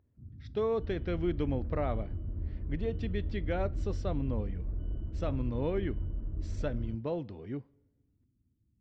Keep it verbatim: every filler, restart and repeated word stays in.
Что ты это выдумал, право? Где тебе тягаться со мною? Со мною? С самим балдою?